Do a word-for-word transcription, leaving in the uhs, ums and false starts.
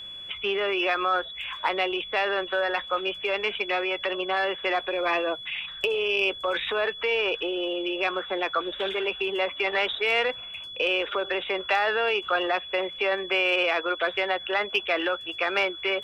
sido, digamos, analizado en todas las comisiones y no había terminado de ser aprobado. Eh, por suerte, eh, digamos, en la Comisión de Legislación ayer eh, fue presentado y con la abstención de Agrupación Atlántica, lógicamente,